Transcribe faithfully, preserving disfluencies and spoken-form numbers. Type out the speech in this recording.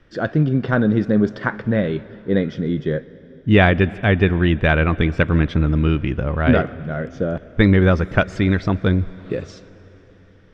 I think in canon his name was Takne in ancient Egypt. Yeah, I did I did read that. I don't think it's ever mentioned in the movie, though, right? No, no. It's, uh... I think maybe that was a cutscene or something. Yes.